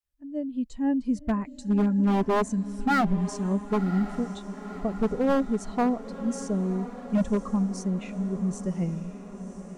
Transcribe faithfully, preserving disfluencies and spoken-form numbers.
And then he turned his back to the young ladies and threw himself with an effort, but with all his heart and soul, into a conversation with Mister Hale.